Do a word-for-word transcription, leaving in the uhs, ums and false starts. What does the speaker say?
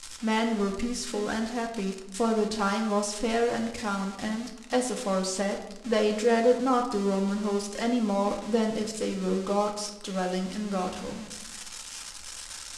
Men were peaceful and happy, for the time was fair and calm, and, as aforesaid, they dreaded not the Roman host any more than if they were gods dwelling in godhood.